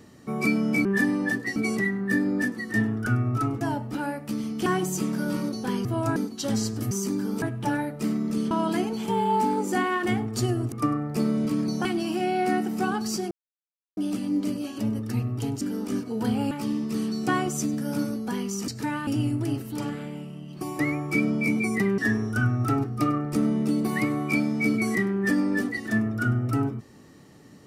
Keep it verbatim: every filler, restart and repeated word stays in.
The park, bicycle, bike for just bicycle or dark, falling hills and into. When you hear the frogs singing, do you hear the crickets go away? Bicycle, bicycles cry, we fly.